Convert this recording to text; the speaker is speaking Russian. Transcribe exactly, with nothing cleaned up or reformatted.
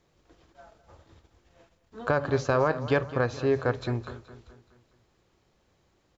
как рисовать герб россии картинка